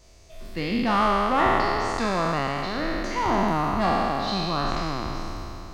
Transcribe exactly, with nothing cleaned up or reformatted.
The direct store manager tell her she was